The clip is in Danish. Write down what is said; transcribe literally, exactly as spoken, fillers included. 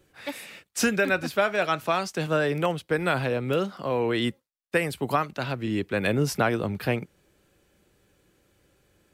Tiden den er desværre ved at rende fra os. Det har været enormt spændende at have jer med, og i dagens program, der har vi blandt andet snakket omkring